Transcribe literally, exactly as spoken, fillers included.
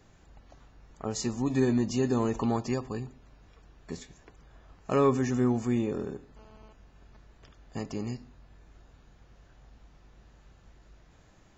Alors c'est vous de me dire dans les commentaires après. Qu'est-ce que... Alors je vais ouvrir euh, Internet.